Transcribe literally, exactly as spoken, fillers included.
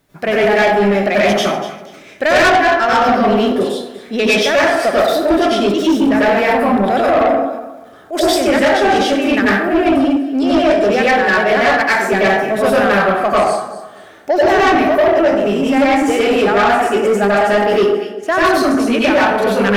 Preradíme prečo. Pravda alebo mýtus. Je často skutočne tichým zabijakom motorov. Už ste začali šetriť na kúrení, nie je to žiadna veda, ak si dáte pozor na vlhkosť. Pozeráme kompletný dizajn série Galaxy S dvadsaťtri. Sám som si nedal pozor na